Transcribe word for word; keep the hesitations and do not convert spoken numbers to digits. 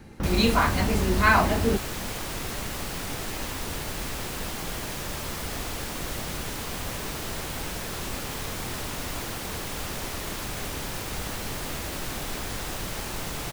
อยู่ดีฝากงั้นไปซื้อข้าวก็คือ